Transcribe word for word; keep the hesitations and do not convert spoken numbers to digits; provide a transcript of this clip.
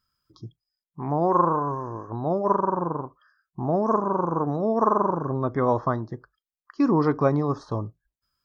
«Мур, мур, мур, мур», — напевал Фантик. Кира уже клонила в сон.